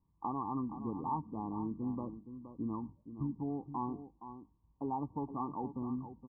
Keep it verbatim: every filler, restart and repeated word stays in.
I don't, I don't get laughed at or anything, but, you know, people aren't, a lot of folks aren't open